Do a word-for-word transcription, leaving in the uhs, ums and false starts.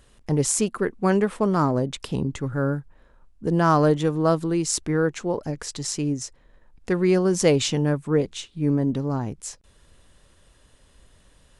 and a secret, wonderful knowledge came to her, the knowledge of lovely spiritual ecstasies, the realization of rich human delights.